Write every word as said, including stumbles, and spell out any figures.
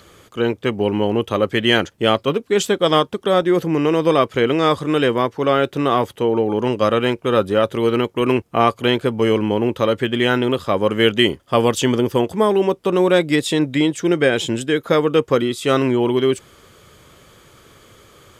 reňkde bolmagyny talap edýär. Ýatladyp geçsek Azatlyk radiosymundan ozal apreliň ahyryna Lewapol aýatyny awtologlaryň gara reňkli radiator gödenekleriniň ak reňke boýalmagynyň talap edilýändigini habar berdi. Habarçymyzyň soňky maglumatlaryna görä geçen dinç güni beşinji dekabrda polisiýanyň ýol gödäwçi